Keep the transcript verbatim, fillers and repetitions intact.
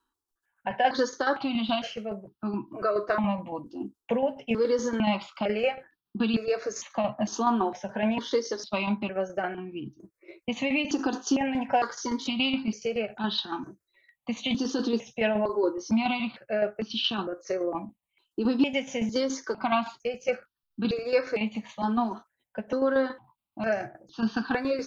а также статуи лежащего Гаутама Будды, пруд и вырезанные в скале барельефы слонов, сохранившиеся в своем первозданном виде. Здесь вы видите картину Николая Константиновича Рериха из серии «Ашрамы» тысяча девятьсот тридцать первого года. Рерих э, посещала Цейлон. И вы видите здесь как раз этих барельефы, этих слонов, которые э, сохранились